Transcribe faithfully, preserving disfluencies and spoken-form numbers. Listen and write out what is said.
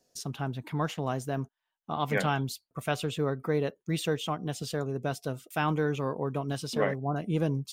sometimes and commercialize them. Uh, oftentimes, yeah. professors who are great at research aren't necessarily the best of founders or, or don't necessarily right. want to even